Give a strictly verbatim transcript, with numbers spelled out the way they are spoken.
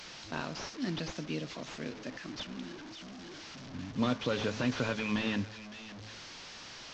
spouse and just the beautiful fruit that comes from that. My pleasure. Thanks for having me, and